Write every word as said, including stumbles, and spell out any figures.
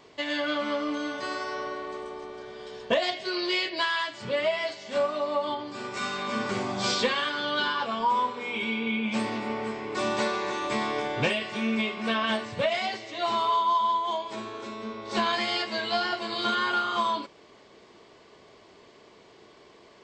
It's a midnight special, shine a light on me. It's a midnight special, shine every loving light on me.